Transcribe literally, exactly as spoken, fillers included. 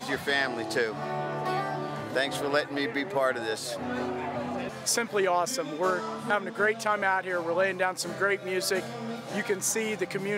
Your family too. Thanks for letting me be part of this. Simply awesome. We're having a great time out here. We're laying down some great music. You can see the community